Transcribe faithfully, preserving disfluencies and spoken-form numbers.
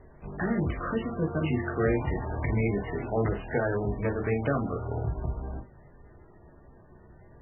And criticism. She's created a community on a scale never been done before.